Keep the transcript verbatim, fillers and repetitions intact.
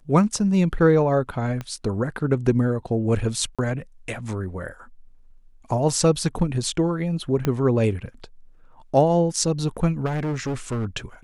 Once in the Imperial archives, the record of the miracle would have spread everywhere. All subsequent historians would have related it. All subsequent writers referred to it.